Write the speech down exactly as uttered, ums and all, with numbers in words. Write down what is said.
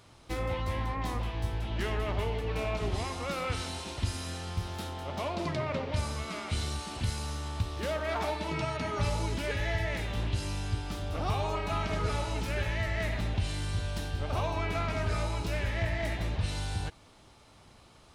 You're a whole lot of woman, a whole lot of woman. You're a whole lot of roses, a whole lot of roses, a whole lot of roses.